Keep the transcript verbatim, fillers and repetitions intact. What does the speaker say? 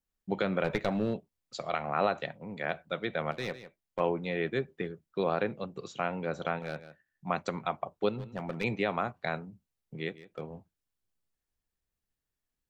bukan berarti kamu seorang lalat ya, enggak. Tapi dalam arti ya baunya itu dikeluarin untuk serangga-serangga macam apapun, yang penting dia makan gitu.